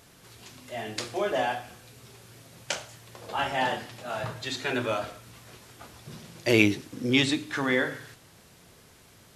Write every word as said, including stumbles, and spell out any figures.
And before that, I had uh, just kind of a, a music career.